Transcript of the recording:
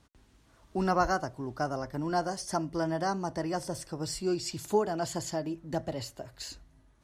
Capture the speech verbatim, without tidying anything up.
Una vegada col·locada la canonada, s'emplenarà amb materials d'excavació i, si fóra necessari, de préstecs.